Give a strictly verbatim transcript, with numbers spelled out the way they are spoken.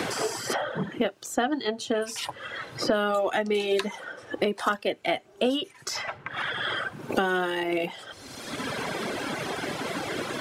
Yep, seven inches. So I made a pocket at eight by